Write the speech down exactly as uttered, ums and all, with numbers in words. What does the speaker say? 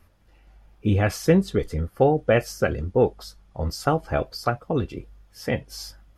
He has since written four best-selling books on self-help psychology since.